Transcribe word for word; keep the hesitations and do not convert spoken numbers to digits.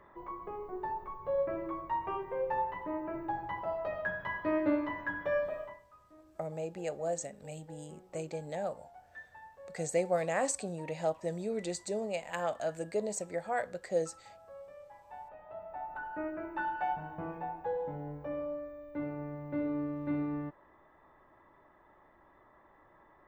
Or maybe it wasn't. Maybe they didn't know. Because they weren't asking you to help them. You were just doing it out of the goodness of your heart because